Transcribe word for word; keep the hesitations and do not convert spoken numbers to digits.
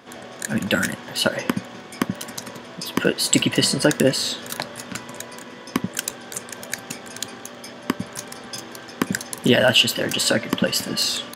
I mean, darn it, sorry. Let's put sticky pistons like this. Yeah, that's just there, just so I could place this.